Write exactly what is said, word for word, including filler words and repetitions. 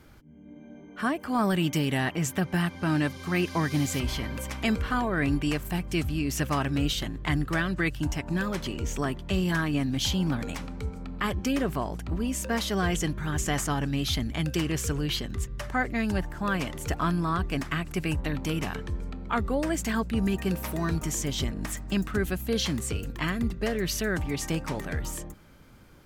High-quality data is the backbone of great organizations, empowering the effective use of automation and groundbreaking technologies like A I and machine learning. At DataVault, we specialize in process automation and data solutions, partnering with clients to unlock and activate their data. Our goal is to help you make informed decisions, improve efficiency, and better serve your stakeholders.